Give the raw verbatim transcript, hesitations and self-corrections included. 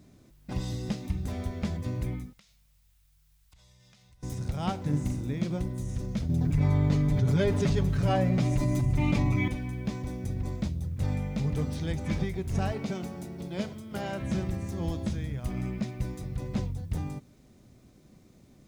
Das Rad des Lebens dreht sich im Kreis. Gut und schlechte Zeiten im März ins Ozean.